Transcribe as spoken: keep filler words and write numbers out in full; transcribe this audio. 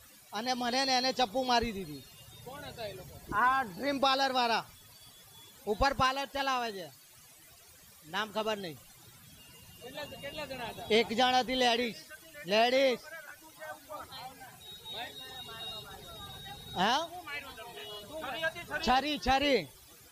અને મને ને એને ચપ્પુ મારી દીધી. કોણ હતા એ લોકો? આ ડ્રીમ પાર્લર વાળા ઉપર પાર્લર ચલાવે છે, નામ ખબર નહીં. કેટલા જણા હતા? એક જણ હતી લેડીઝ. લેડીઝ હા, છરી છરી